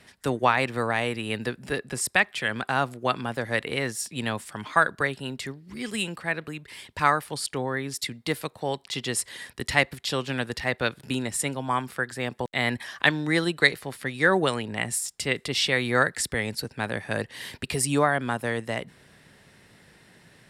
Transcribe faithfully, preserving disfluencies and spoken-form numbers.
the wide variety and the, the the spectrum of what motherhood is, you know, from heartbreaking to really incredibly powerful stories to difficult to just the type of children or the type of being a single mom, for example. And I'm really grateful for your willingness to to share your experience with motherhood because you are a mother that